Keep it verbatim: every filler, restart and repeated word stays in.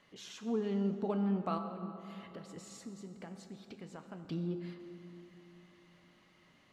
Schulen, Brunnen bauen, das ist, sind ganz wichtige Sachen, die